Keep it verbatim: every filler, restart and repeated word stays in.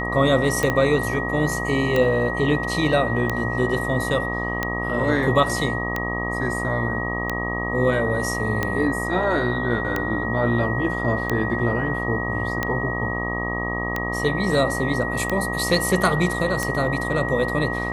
Quand il y avait Ceballos, je pense, et, euh, et le petit là, le, le, le défenseur, euh, ouais, Cubarsí. c'est ça, ouais. Ouais, ouais, c'est. Et ça, le- le- bah, l'arbitre a fait déclarer une faute, je sais pas pourquoi. C'est bizarre, c'est bizarre. Je pense que cet cet arbitre-là, cet arbitre-là, pour être honnête,